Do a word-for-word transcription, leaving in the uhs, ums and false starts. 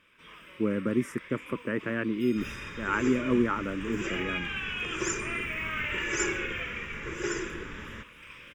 وباريس الكفه بتاعتها يعني ايه مش عاليه قوي على الانتر يعني.